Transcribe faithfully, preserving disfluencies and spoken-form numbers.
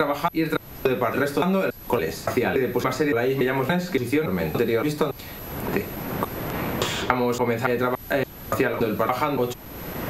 trabajar y el trabajo de parte resto dando el coles facial de pues una serie de ahí que llamamos que posición anterior visto vamos a comenzar a trabajar facial del trabajando